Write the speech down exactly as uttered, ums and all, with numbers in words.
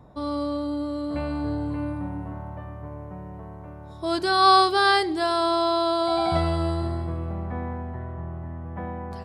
خداوندا